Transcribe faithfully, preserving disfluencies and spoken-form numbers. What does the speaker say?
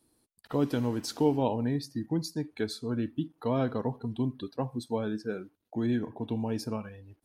Katja Novitskova on Eesti kunstnik, kes oli pikka aega rohkem tuntud rahvusvahelisel kui kodumaisel areenil.